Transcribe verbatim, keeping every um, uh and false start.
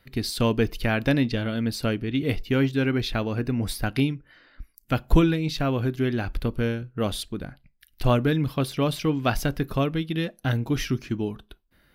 که ثابت کردن جرائم سایبری احتیاج داره به شواهد مستقیم و کل این شواهد روی لپتاپ راس بودن. تاربل میخواست راس رو وسط کار بگیره، انگشت رو کیبورد.